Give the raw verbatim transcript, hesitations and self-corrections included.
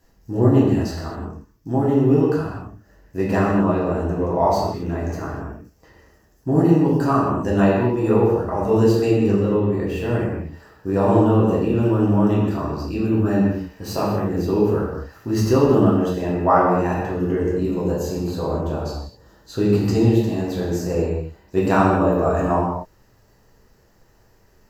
Morning has come, morning will come, the gown oil, and there will also be nighttime. Morning will come, the night will be over. Although this may be a little reassuring, we all know that even when morning comes, even when the suffering is over, we still don't understand why we had to endure the evil that seems so unjust. So he continues to answer and say, V'gam lo ela, and I'll